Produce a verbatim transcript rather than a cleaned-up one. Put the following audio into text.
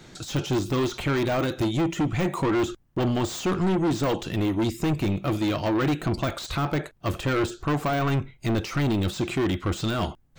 such as those carried out at the YouTube headquarters, will most certainly result in a rethinking of the already complex topic of terrorist profiling and the training of security personnel.